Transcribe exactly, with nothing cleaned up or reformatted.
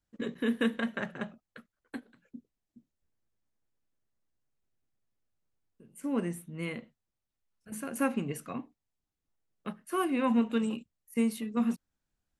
そうですね。サ、サーフィンですか？あ、サーフィンは本当に先週が初めて。